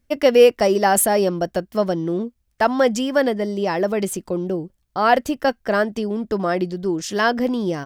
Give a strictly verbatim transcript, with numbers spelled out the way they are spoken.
ಕಾಯಕವೇ ಕೈಲಾಸ ಎಂಬ ತತ್ವವನ್ನು ತಮ್ಮ ಜೀವನದಲ್ಲಿ ಅಳವಡಿಸಿಕೊಂಡು ಆರ್ಥಿಕ ಕ್ರಾಂತಿ ಉಂಟು ಮಾಡಿದುದು ಶ್ಲಾಘನೀಯ.